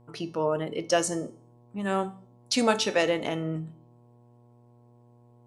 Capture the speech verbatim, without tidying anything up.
people, and it, it doesn't, you know, too much of it, and, and